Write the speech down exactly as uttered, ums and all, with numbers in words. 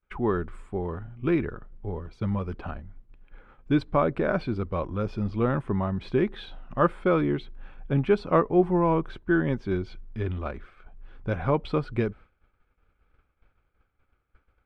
word for later or some other time. This podcast is about lessons learned from our mistakes, our failures, and just our overall experiences in life that helps us get